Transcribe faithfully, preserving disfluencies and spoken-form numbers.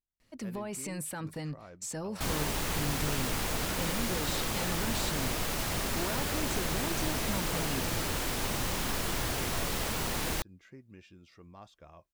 voice in something soulful and deep in English and Russian. Welcome to Rental Company. And trade missions from Moscow